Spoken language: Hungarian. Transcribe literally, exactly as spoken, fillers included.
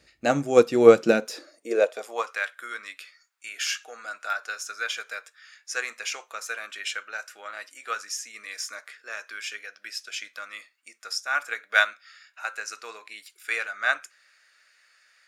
Nem volt jó ötlet, illetve Walter Koenig is kommentálta ezt az esetet, szerinte sokkal szerencsésebb lett volna egy igazi színésznek lehetőséget biztosítani itt a Star Trekben, hát ez a dolog így félrement.